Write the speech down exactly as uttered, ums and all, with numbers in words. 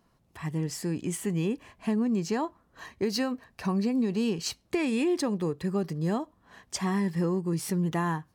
받을 수 있으니 행운이죠. 요즘 경쟁률이 십 대 일 정도 되거든요. 잘 배우고 있습니다.